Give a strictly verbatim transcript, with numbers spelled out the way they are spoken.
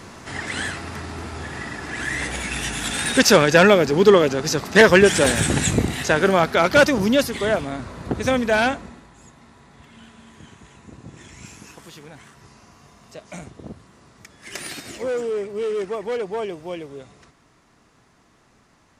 그쵸? 이제 안 올라가죠. 못 올라가죠. 그쵸? 배가 걸렸죠. 자, 그러면 아까, 아까 같은 운이었을 거야, 아마. 죄송합니다. 바쁘시구나. 자. 왜, 왜, 왜, 왜, 뭐, 뭐 하려고, 뭐 하려고, 뭐 하려고요?